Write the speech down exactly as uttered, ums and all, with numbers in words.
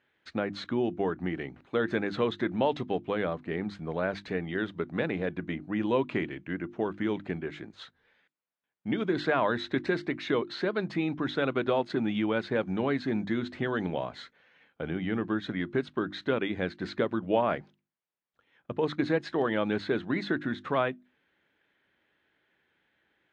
Tonight's school board meeting. Clairton has hosted multiple playoff games in the last ten years, but many had to be relocated due to poor field conditions. New this hour, statistics show seventeen percent of adults in the U S have noise-induced hearing loss. A new University of Pittsburgh study has discovered why. A Post-Gazette story on this says researchers tried